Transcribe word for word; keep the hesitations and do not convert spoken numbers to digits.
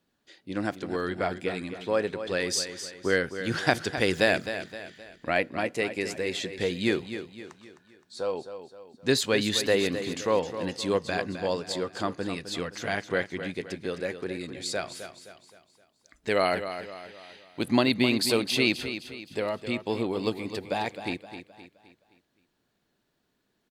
You don't have to worry about getting employed at a place where you have to pay them, right? My take is they should pay you. So this way you stay in control, and it's your bat and ball, it's your company, it's your track record. You get to build equity in yourself. There are, with money being so cheap, there are people who are looking to back people.